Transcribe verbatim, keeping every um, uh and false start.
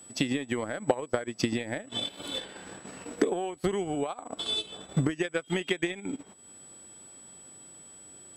चीज़ें जो हैं, बहुत सारी चीज़ें हैं। तो वो शुरू हुआ विजयदशमी के दिन।